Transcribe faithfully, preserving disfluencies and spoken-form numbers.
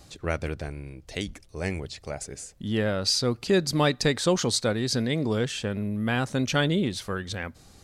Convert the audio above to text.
rather than take language classes. Yeah, so kids might take social studies and English and math and Chinese, for example.